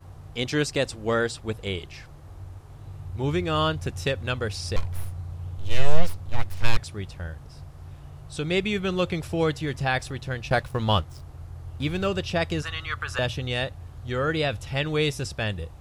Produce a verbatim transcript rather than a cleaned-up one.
Interest gets worse with age. Moving on to tip number six. Use your tax returns. So maybe you've been looking forward to your tax return check for months. Even though the check isn't in your possession yet, you already have ten ways to spend it.